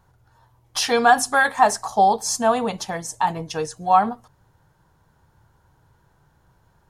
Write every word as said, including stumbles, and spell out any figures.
Trumansburg has cold, snowy winters and enjoys warm,